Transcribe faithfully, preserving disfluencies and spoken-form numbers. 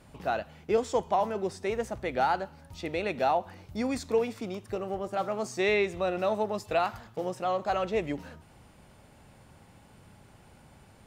Cara, eu sou Palma, eu gostei dessa pegada, achei bem legal. E o Scroll Infinito que eu não vou mostrar pra vocês, mano, não vou mostrar, vou mostrar lá no canal de review.